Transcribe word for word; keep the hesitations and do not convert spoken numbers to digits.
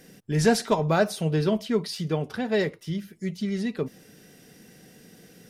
Les ascorbates sont des antioxydants très réactifs utilisés comme